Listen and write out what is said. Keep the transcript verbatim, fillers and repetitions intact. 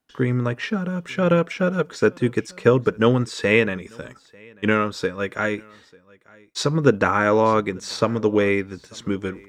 screaming like, "Shut up, shut up, shut up," because that dude gets killed, but no one's saying anything. You know what I'm saying? Like, I some of the dialogue and some of the way that this movie